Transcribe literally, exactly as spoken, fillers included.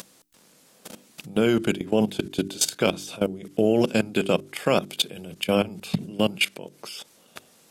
Nobody wanted to discuss how we all ended up trapped in a giant lunchbox.